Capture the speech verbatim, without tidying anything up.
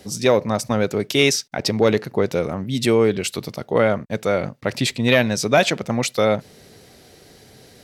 сделать на основе этого кейс, а тем более какое-то там видео или что-то такое, это практически нереальная задача, потому что